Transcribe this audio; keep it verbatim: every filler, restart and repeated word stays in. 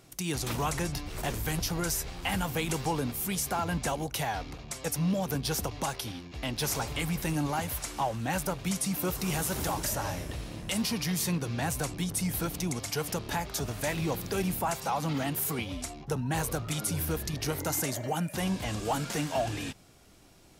D is rugged, adventurous, and available in freestyle and double cab. It's more than just a bakkie, and just like everything in life, our Mazda B T fifty has a dark side. Introducing the Mazda B T fifty with Drifter Pack to the value of thirty-five thousand rand free. The Mazda B T fifty Drifter says one thing and one thing only.